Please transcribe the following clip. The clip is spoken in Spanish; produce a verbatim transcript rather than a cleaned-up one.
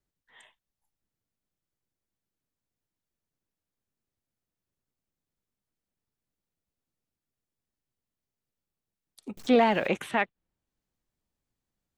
Claro, exacto.